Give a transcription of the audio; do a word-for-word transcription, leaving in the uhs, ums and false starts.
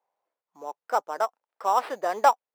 மொக்க படம், காசு தண்டம்.